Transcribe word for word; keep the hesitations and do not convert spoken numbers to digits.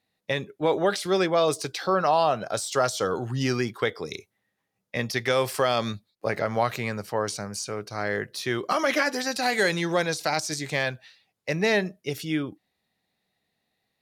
And what works really well is to turn on a stressor really quickly and to go from like, I'm walking in the forest, I'm so tired, to, oh my God, there's a tiger. And you run as fast as you can. And then if you